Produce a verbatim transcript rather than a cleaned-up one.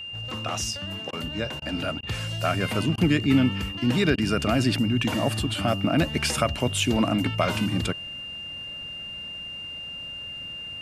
Das wollen wir ändern. Daher versuchen wir Ihnen in jeder dieser dreißig-minütigen Aufzugsfahrten eine Extraportion an geballtem Hintergrund